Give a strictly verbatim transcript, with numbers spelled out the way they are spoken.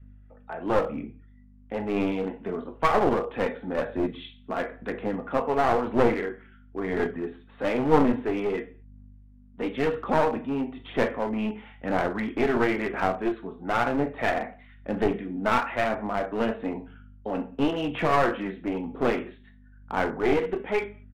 I love you. And then there was a follow-up text message, like, that came a couple hours later, where this same woman said, they just called again to check on me, and I reiterated how this was not an attack, and they do not have my blessing on any charges being placed. I read the pa-